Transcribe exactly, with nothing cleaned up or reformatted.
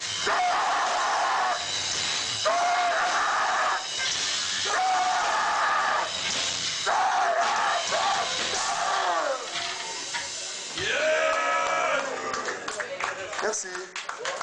Merci.